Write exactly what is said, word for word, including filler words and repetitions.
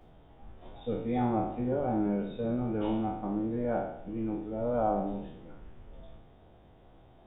Sofía nació en el seno de una familia vinculada a la música.